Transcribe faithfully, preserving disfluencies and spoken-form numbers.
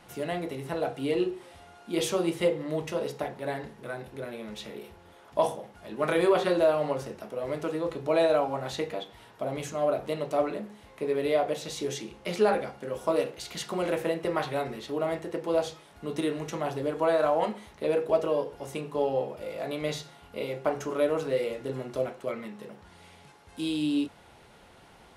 que te erizan la piel, y eso dice mucho de esta gran, gran, gran, gran serie. Ojo, el buen review va a ser el de Dragon Ball Z, pero de momento os digo que Bola de Dragón a secas para mí es una obra de notable que debería verse sí o sí. Es larga, pero joder, es que es como el referente más grande. Seguramente te puedas nutrir mucho más de ver Bola de Dragón que de ver cuatro o cinco eh, animes eh, panchurreros de, del montón actualmente, ¿no? Y